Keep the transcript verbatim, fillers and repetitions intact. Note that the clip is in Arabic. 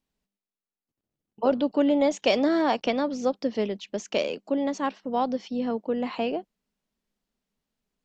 برضه كل الناس كأنها كأنها بالضبط village، بس ك كل الناس عارفة بعض فيها وكل حاجة.